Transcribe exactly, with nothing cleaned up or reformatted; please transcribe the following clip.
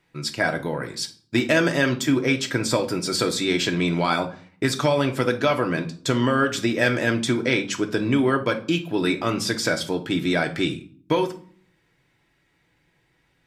categories. The M M two H Consultants Association, meanwhile, is calling for the government to merge the M M two H with the newer but equally unsuccessful P V I P. Both